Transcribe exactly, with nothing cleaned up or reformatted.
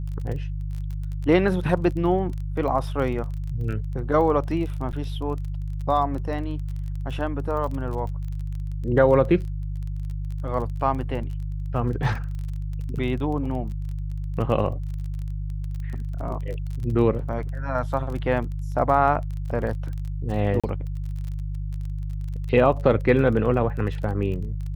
ماشي. ليه الناس بتحب تنوم في العصرية؟ مم. الجو لطيف، مفيش صوت، طعم تاني، عشان بتهرب من الواقع. جو لطيف. غلط، طعم تاني، طعم بيدوق النوم. اه اه دورك. فكده يا صاحبي كام؟ سبعة تلاتة. ماشي. دورك. ايه اكتر كلمة بنقولها واحنا مش فاهمين؟